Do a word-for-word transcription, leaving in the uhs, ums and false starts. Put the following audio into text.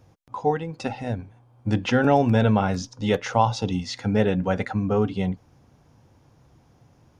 According to him, the journal minimized the atrocities committed by the Cambodian